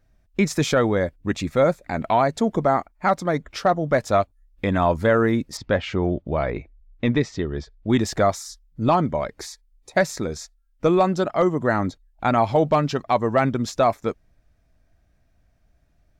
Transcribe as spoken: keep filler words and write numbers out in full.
It's the show where Richie Firth and I talk about how to make travel better in our very special way. In this series, we discuss Lime bikes, Teslas, the London Overground, and a whole bunch of other random stuff that